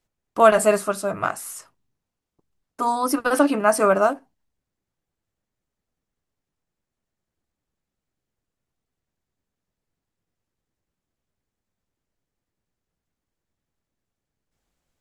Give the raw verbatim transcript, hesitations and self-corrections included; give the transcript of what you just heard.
por hacer esfuerzo de más. Tú sí vas al gimnasio, ¿verdad?